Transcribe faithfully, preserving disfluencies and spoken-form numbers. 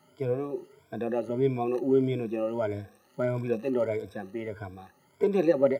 ကျွန်တော်တို့ဒေါက်တာဇော်မြင့်မောင်တို့ဦးဝင်းမြင့်တို့ကျွန်တော်တို့ကလည်းဝိုင်းဝန်းပြီးတော့တင့်တော်တိုင်းအကြံပေးတဲ့ခါမှာတင့်တယ်လျက်ပါတဲ့